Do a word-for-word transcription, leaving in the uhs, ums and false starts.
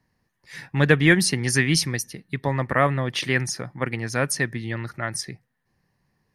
Мы добьемся независимости и полноправного членства в Организации Объединенных Наций.